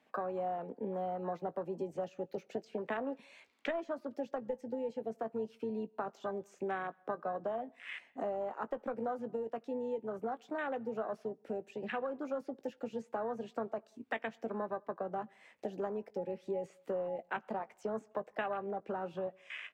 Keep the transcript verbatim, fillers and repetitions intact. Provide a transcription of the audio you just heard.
koje, można powiedzieć, zaszły tuż przed świętami. Część osób też tak decyduje się w ostatniej chwili, patrząc na pogodę, a te prognozy były takie niejednoznaczne, ale dużo osób przyjechało i dużo osób też korzystało. Zresztą taki, taka sztormowa pogoda też dla niektórych jest atrakcją. Spotkałam na plaży